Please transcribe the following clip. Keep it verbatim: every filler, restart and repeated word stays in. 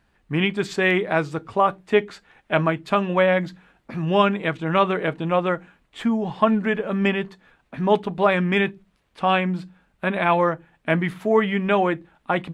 Meaning to say, as the clock ticks and my tongue wags, one after another after another, two hundred a minute, multiply a minute times an hour, and before you know it, I can